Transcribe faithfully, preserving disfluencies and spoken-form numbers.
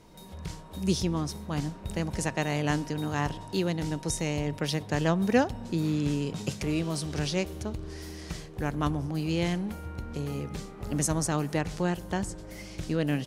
Dijimos, bueno, tenemos que sacar adelante un hogar. Y bueno, me puse el proyecto al hombro y escribimos un proyecto, lo armamos muy bien, eh, empezamos a golpear puertas y bueno,